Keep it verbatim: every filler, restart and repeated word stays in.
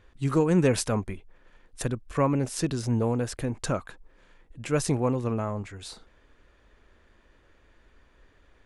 "You go in there, Stumpy," said a prominent citizen known as Kentuck, addressing one of the loungers.